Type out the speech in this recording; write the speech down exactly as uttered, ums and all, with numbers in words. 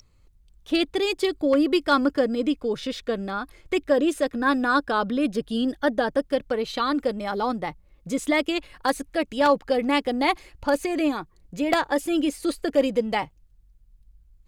खेतरें च कोई बी कम्म करने दी कोशश करना ते करी सकना नाकाबले जकीन हद्दा तक्कर परेशान करने आह्‌ला होंदा ऐ जिसलै के अस घटिया उपकरणै कन्नै फसे दे आं जेह्ड़ा असें गी सुस्त करी दिंदा ऐ।